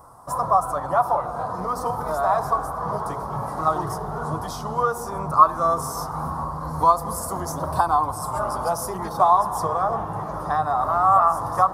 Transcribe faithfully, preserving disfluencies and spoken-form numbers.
Dann passt es eigentlich. Ja, voll. Nur so bin ich nice, sonst mutig. Dann habe ich nichts. Und die Schuhe sind Adidas. Boah, das musstest du wissen. Ich habe keine Ahnung, was das für Schuhe sind. Das sind die Bounce, oder? Keine Ahnung. Ah, ich glaub,